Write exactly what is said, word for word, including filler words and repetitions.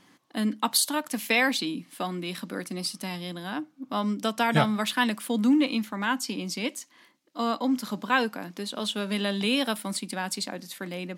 een abstracte versie van die gebeurtenissen te herinneren. Omdat daar dan ja. waarschijnlijk voldoende informatie in zit uh, om te gebruiken. Dus als we willen leren van situaties uit het verleden,